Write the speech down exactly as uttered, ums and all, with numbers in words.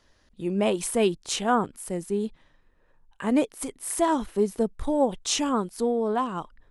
You may say chance, says he, and it's itself is the poor chance all out.